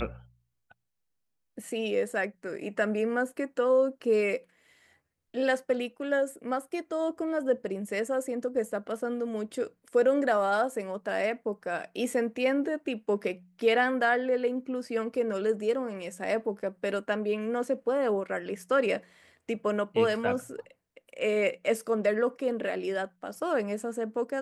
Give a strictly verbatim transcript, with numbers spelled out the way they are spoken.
Sí, exacto. Y también más que todo que las películas, más que todo con las de princesas, siento que está pasando mucho, fueron grabadas en otra época y se entiende tipo que quieran darle la inclusión que no les dieron en esa época, pero también no se puede borrar la historia. Tipo, no podemos Exacto. eh, esconder lo que en realidad pasó. En esas épocas